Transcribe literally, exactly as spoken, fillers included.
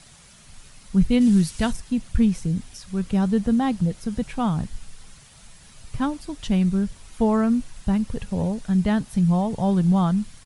within whose dusky precincts were gathered the magnates of the tribe. Council chamber, forum, banquet hall, and dancing hall all in one,